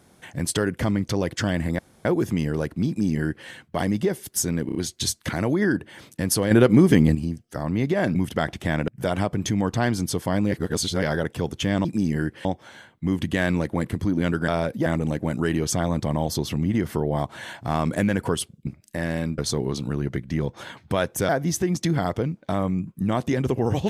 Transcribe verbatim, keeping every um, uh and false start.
and started coming to like try and hang out with me or like meet me or buy me gifts. And it was just kind of weird. And so I ended up moving and he found me again, moved back to Canada. That happened two more times. And so finally I guess I said, I got to kill the channel, meet me or moved again, like went completely underground uh, yeah, and like went radio silent on all social media for a while. Um, and then of course, and so it wasn't really a big deal, but uh, these things do happen. Um, not the end of the world.